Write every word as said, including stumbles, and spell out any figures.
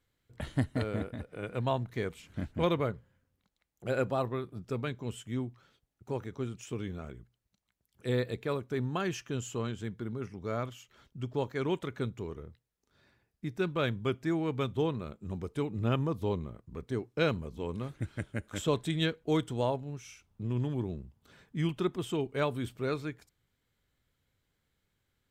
a, a, a mal me queres. Ora bem, a Bárbara também conseguiu qualquer coisa de extraordinário. É aquela que tem mais canções em primeiros lugares de qualquer outra cantora. E também bateu a Madonna, não bateu na Madonna, bateu a Madonna, que só tinha oito álbuns no número um. E ultrapassou Elvis Presley, que